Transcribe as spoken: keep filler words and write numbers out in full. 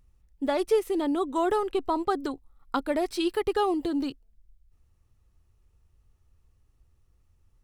దయచేసి నన్ను గోడౌన్కి పంపొద్దు. అక్కడ చీకటిగా ఉంటుంది.